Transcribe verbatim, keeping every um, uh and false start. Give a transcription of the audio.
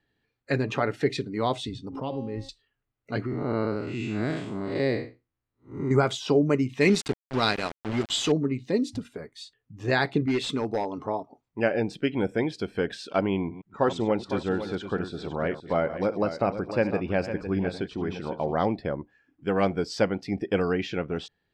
and then try to fix it in the offseason. The problem is, like, you have so many things to grind up. You have so many things to fix. That can be a snowballing problem. Yeah, and speaking of things to fix, I mean, Carson Wentz deserves his criticism, right? But let, let's not pretend that he has the cleanest situation around him. They're on the seventeenth iteration of their